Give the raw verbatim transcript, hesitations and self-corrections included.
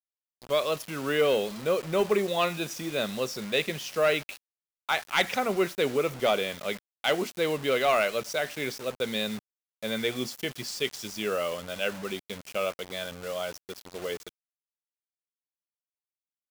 But let's be real. No, nobody wanted to see them. Listen, they can strike. I, I kind of wish they would have got in. Like, I wish they would be like, all right, let's actually just let them in, and then they lose fifty-six to zero, and then everybody can shut up again and realize this was a waste of